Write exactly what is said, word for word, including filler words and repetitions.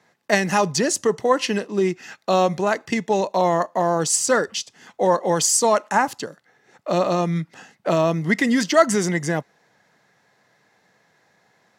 and how disproportionately um, Black people are are searched or or sought after. Uh, um, um, we can use drugs as an example.